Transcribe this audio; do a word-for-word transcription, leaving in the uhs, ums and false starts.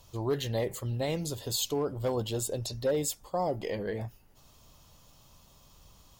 Originate from names of historic villages in today's Prague area.